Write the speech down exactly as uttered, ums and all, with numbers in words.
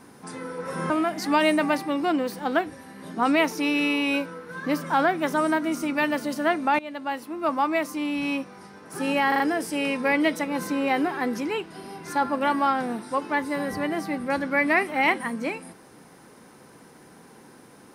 Sumali na Basbol ko, news alert. Mamaya si news alert, kasama natin si Bernard News Alert, bayan na Basbol ko. Mamaya si si ano si Bernard saka si ano Angelique sa programang Pope Francis with Brother Bernard and Angie.